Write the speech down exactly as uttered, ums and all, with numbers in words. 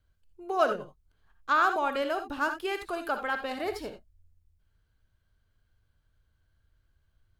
બોલો, આ મોડેલો ભાગ્યે જ કોઈ કપડાં પહેરે છે.